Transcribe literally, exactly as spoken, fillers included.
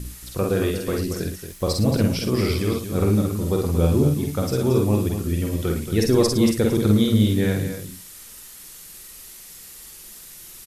продали эти позиции. Посмотрим, что же ждет рынок в этом году, и в конце года, может быть, подведем итоги. Если у вас есть какое-то мнение или